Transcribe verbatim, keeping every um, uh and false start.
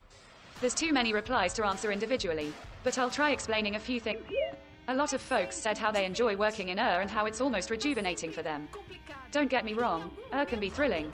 There's too many replies to answer individually, but I'll try explaining a few things. A lot of folks said how they enjoy working in U R and how it's almost rejuvenating for them. Don't get me wrong, U R can be thrilling,